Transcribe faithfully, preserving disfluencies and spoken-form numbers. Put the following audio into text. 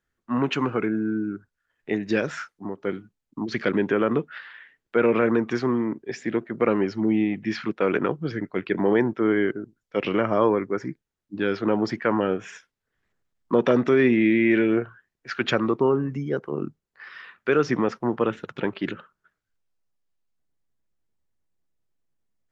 mucho mejor el, el jazz, como tal, musicalmente hablando, pero realmente es un estilo que para mí es muy disfrutable, ¿no? Pues en cualquier momento de estar relajado o algo así. Ya es una música más, no tanto de ir escuchando todo el día, todo el- pero sí más como para estar tranquilo.